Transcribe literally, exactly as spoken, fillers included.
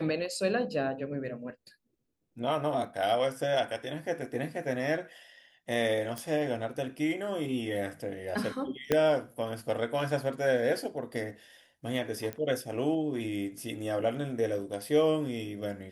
En Venezuela ya yo me hubiera muerto. No, no, acá, o sea, acá tienes que, te tienes que tener, eh, no sé, ganarte el quino y este, y hacer Ajá. tu vida, con, correr con esa suerte de eso, porque imagínate, si es por la salud y si, ni hablar ni de la educación y bueno,